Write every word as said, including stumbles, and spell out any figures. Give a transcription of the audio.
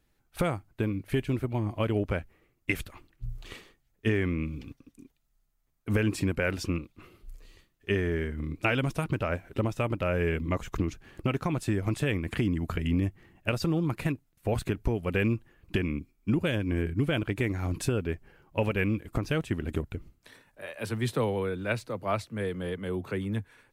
før den fireogtyvende februar, og et Europa efter. Øhm, Valentina Bertelsen. Øh, nej, lad mig starte med dig. Lad mig starte med dig, Marcus Knuth. Når det kommer til håndteringen af krigen i Ukraine, er der så nogen markant forskel på, hvordan den nuværende, nuværende regering har håndteret det, og hvordan konservative vil have gjort det? Altså, vi står last og brast med, med, med Ukraine.